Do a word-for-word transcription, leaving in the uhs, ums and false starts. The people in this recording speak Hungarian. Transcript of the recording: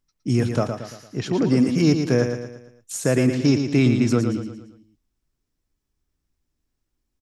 írta. És valahogy én hét szerint hét tény bizonyít